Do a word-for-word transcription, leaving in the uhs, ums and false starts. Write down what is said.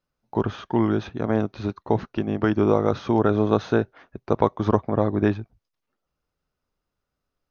Kurss kulges ja meenutas, et Kovkini võidu tagas suures osas see, et ta pakkus rohkem raha kui teised.